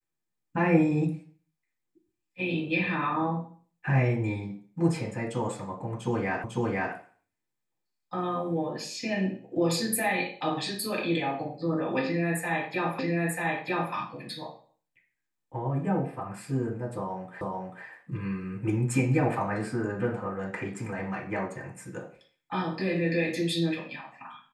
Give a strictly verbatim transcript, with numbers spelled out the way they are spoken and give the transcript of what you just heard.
嗨，哎，你好。嗨，你目前在做什么工作呀？做呀？呃，我现我是在呃，我是做医疗工作的，我现在在药现在在药房工作。哦，药房是那种种嗯民间药房吗？就是任何人可以进来买药这样子的。啊，对对对，就是那种药房。